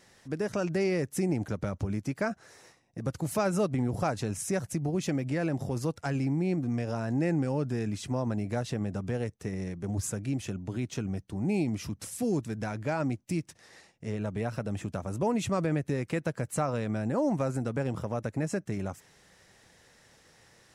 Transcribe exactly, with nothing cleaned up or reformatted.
בדרך כלל די ציניים כלפי הפוליטיקה. בתקופה הזאת במיוחד של שיח ציבורי שמגיע למחוזות אלימים, מרענן מאוד לשמוע מנהיגה שמדברת במושגים של ברית של מתונים, שותפות ודאגה אמיתית לביחד המשותף. אז בואו נשמע באמת קטע קצר מהנאום, ואז נדבר עם חברת הכנסת תהילה.